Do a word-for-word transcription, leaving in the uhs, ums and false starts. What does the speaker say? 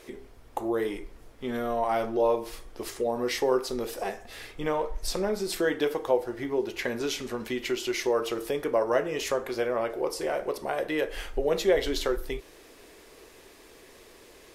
great. You know, I love the form of shorts and the, you know, sometimes it's very difficult for people to transition from features to shorts or think about writing a short because they don't know, like, what's the, what's my idea? But once you actually start thinking